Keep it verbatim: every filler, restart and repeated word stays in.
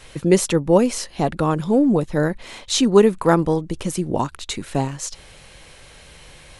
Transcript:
If Mister Boyce had gone home with her, she would have grumbled because he walked too fast.